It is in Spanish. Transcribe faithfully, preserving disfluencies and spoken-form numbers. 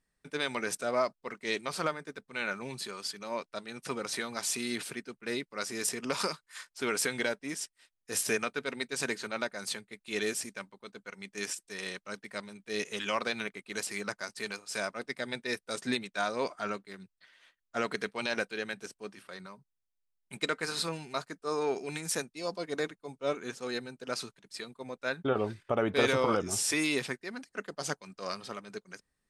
Me molestaba porque no solamente te ponen anuncios, sino también su versión así free to play, por así decirlo, su versión gratis, este, no te permite seleccionar la canción que quieres y tampoco te permite este, prácticamente el orden en el que quieres seguir las canciones. O sea, prácticamente estás limitado a lo que, a lo que te pone aleatoriamente Spotify, ¿no? Y creo que eso es un, más que todo un incentivo para querer comprar, es obviamente la suscripción como tal. Claro, para evitar ese Pero problema. sí, efectivamente creo que pasa con todas, no solamente con eso.